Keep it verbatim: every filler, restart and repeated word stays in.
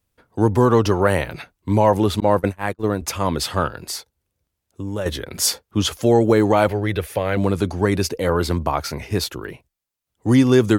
Roberto Duran, Marvelous Marvin Hagler, and Thomas Hearns. Legends, whose four-way rivalry defined one of the greatest eras in boxing history. Relive their